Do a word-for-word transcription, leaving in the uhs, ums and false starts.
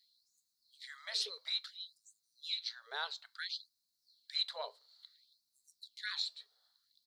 If you're missing B twelve, major mass depression. B twelve. Stressed.